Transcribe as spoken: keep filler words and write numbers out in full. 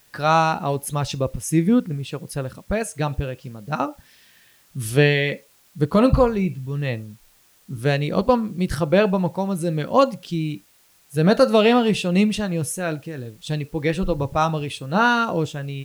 נקרא העוצמה שבפסיביות, למי שרוצה לחפש, גם פרק עם הדר, ו, וקודם כל להתבונן. ואני עוד פעם מתחבר במקום הזה מאוד, כי זה באמת הדברים הראשונים שאני עושה על כלב, שאני פוגש אותו בפעם הראשונה, או שאני